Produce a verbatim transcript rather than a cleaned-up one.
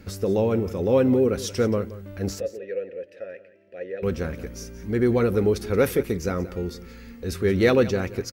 the lawn with a lawnmower, a strimmer, and suddenly you're under attack by Yellow Jackets. Maybe one of the most horrific examples is where Yellow Jackets